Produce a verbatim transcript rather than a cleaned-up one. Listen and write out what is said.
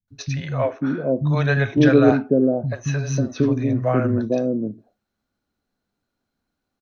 of Qudrat al-Jallah, and citizens for the environment.